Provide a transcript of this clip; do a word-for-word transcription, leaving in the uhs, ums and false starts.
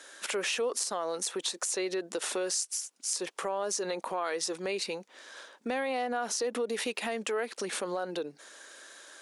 After a short silence which succeeded the first surprise and inquiries of meeting, Marianne asked Edward if he came directly from London.